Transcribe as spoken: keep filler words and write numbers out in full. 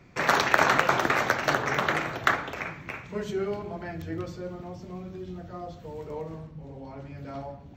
For sure, my man Jiggle said, man, also known as Division of Cops, called Odom, or Waterman Dow.